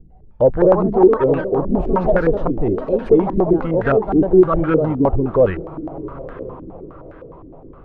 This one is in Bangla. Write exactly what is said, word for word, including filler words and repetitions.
অপরাজিত এবং অতি সংসারের সাথে এই ছবিটি দ্য উপুর ইংরেজি গঠন করে।